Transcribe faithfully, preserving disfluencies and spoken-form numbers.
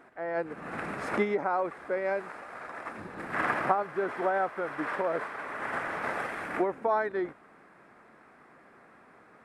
and ski house fans, I'm just laughing because we're finding